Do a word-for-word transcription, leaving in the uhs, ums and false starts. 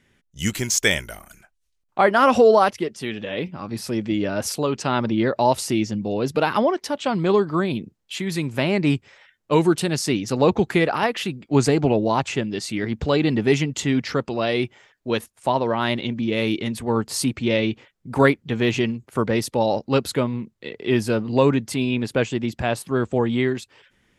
you can stand on. All right, not a whole lot to get to today. Obviously, the uh, slow time of the year, off-season, boys. But I, I want to touch on Miller Green choosing Vandy over Tennessee. He's a local kid. I actually was able to watch him this year. He played in Division two triple A with Father Ryan, N B A, Innsworth, C P A. Great division for baseball. Lipscomb is a loaded team, especially these past three or four years.